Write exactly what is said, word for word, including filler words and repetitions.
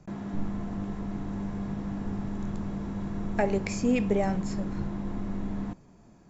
алексей брянцев